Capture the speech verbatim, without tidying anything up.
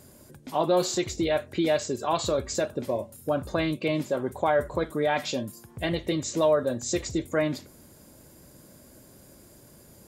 Although sixty F P S is also acceptable when playing games that require quick reactions, anything slower than sixty frames